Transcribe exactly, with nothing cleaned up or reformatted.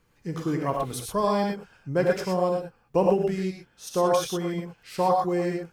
including Optimus Prime, Megatron, Bumblebee, Starscream, Shockwave,